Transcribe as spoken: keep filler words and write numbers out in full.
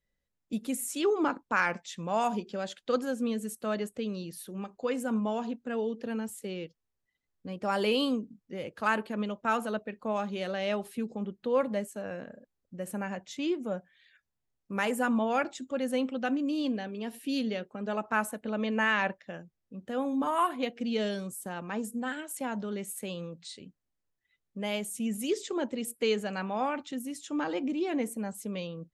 E que se uma parte morre, que eu acho que todas as minhas histórias têm isso, uma coisa morre para outra nascer. Né? Então, além, é claro que a menopausa, ela percorre, ela é o fio condutor dessa, dessa narrativa, mas a morte, por exemplo, da menina, minha filha, quando ela passa pela menarca. Então, morre a criança, mas nasce a adolescente. Né? Se existe uma tristeza na morte, existe uma alegria nesse nascimento.